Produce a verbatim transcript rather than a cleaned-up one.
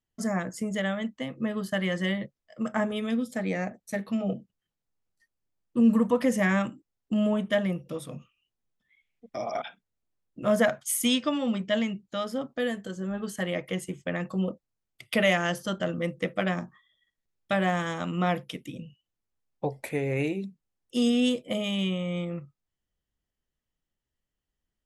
O sea, sinceramente me gustaría ser, a mí me gustaría ser como un grupo que sea muy talentoso. Ah. O sea, sí como muy talentoso, pero entonces me gustaría que sí fueran como creadas totalmente para, para marketing. Ok. Y, eh,